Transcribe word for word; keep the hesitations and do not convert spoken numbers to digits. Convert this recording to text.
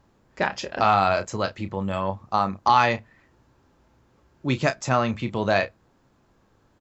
Gotcha. Uh, to let people know. Um, I, we kept telling people that